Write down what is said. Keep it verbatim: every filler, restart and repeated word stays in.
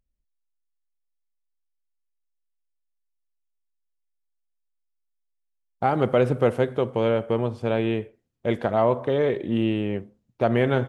Ah, me parece perfecto. Poder- podemos hacer ahí el karaoke y también eh,